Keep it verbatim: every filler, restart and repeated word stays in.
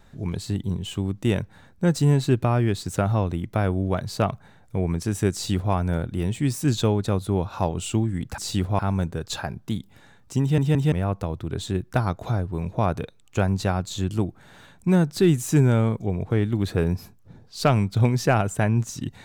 我们是影书店。那今天是八月十三号礼拜五晚上，我们这次的企划呢，连续四周叫做好书与企划他们的产地。今天天天我们要导读的是大块文化的专家之路。那这一次呢，我们会录成上中下三集，